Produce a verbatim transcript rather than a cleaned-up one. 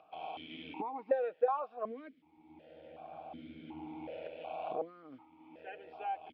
What was that, a thousand a month? Wow. Seven seconds.